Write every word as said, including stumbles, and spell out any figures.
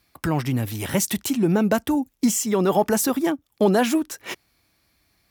Planche du navire, reste-t-il le même bateau? Ici, on ne remplace rien, on ajoute.